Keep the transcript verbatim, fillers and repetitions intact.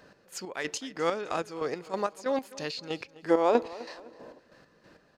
zu I T-Girl, also Informationstechnik-Girl.